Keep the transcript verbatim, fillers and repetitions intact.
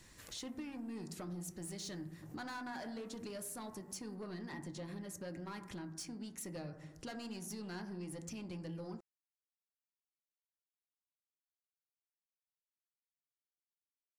should be removed from his position. Manana allegedly assaulted two women at a Johannesburg nightclub two weeks ago. Dlamini Zuma, who is attending the launch,